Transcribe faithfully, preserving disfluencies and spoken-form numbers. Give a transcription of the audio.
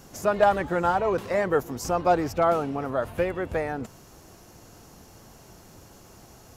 Sundown at Granada with Amber from Somebody's Darling, one of our favorite bands.